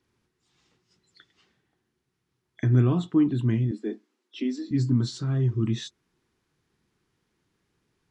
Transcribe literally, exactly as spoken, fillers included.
And the last point is made is that Jesus is the Messiah who restores.